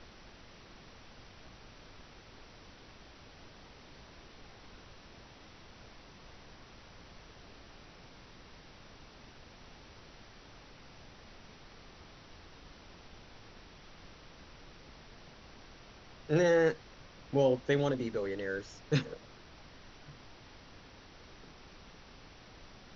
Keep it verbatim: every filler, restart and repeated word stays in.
Eh, well, they want to be billionaires.